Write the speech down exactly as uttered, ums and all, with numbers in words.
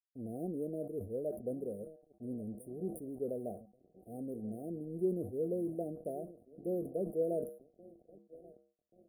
ನಾನು ಏನಾದರೂ ಹೇಳಕ್ಕೆ ಬಂದರೆ ನೀನು ಒಂಚೂರು ಕಿವಿಗೊಡಲ್ಲ. ಆಮೇಲೆ ನಾನು ನಿಂಗೇನು ಹೇಳೇ ಇಲ್ಲ ಅಂತ ದೊಡ್ಡದಾಗಿ ಗೋಳಾಡ್ತೀನಿ.